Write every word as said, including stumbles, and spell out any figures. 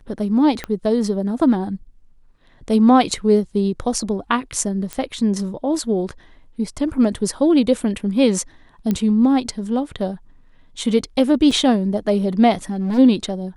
but they might with those of another man. They might with the possible acts and affections of Oswald, whose temperament was wholly different from his, and who might have loved her, should it ever be shown that they had met and known each other.